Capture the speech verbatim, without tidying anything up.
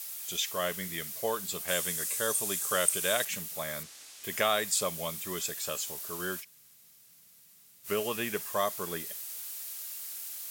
describing the importance of having a carefully crafted action plan to guide someone through a successful career. Ability to properly